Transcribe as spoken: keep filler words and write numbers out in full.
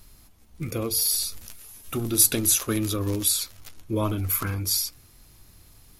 Thus, two distinct strains arose, one in France.